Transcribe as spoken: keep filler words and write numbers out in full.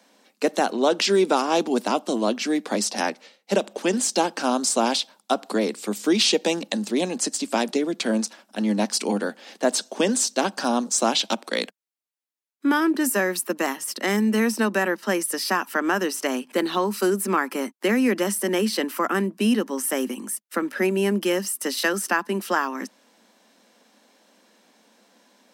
Get that luxury vibe without the luxury price tag. Hit up quince.com slash upgrade for free shipping and three sixty-five day returns on your next order. That's quince.com slash upgrade. Mom deserves the best, and there's no better place to shop for Mother's Day than Whole Foods Market. They're your destination for unbeatable savings, from premium gifts to show-stopping flowers.